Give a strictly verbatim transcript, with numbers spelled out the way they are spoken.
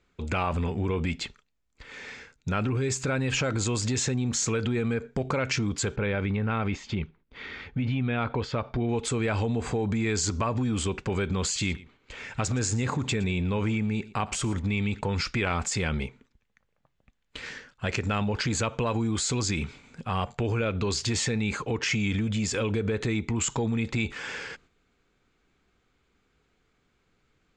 dávno urobiť. Na druhej strane však so zdesením sledujeme pokračujúce prejavy nenávisti. Vidíme, ako sa pôvodcovia homofóbie zbavujú zodpovednosti a sme znechutení novými absurdnými konšpiráciami. Aj keď nám oči zaplavujú slzy a pohľad do zdesených očí ľudí z el gé bé té í plus komunity